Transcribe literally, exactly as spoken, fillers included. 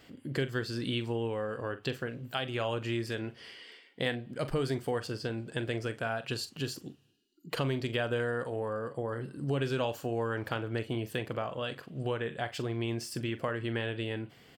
good versus evil or, or different ideologies and and opposing forces and, and things like that, just just coming together, or or what is it all for, and kind of making you think about like what it actually means to be a part of humanity and